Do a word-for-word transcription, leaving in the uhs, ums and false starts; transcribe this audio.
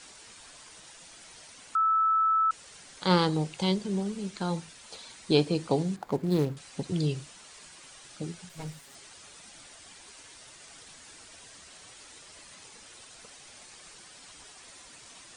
À, một tháng tới bốn ngày công. Vậy thì cũng cũng nhiều, cũng nhiều. Cũng đông.